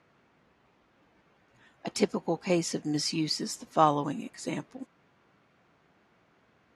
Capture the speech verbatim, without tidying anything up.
A typical case of misuse is the following example.